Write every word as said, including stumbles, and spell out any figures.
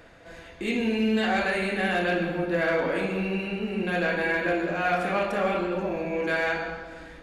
إن علينا للهدى وإن لنا للآخرة والأولى